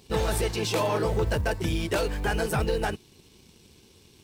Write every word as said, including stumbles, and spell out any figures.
弄我设计笑容，我得得地头，哪能上头哪？